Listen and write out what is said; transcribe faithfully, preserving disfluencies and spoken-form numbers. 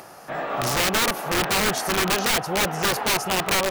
Задорф, и получится ли бежать. Вот здесь пас на правый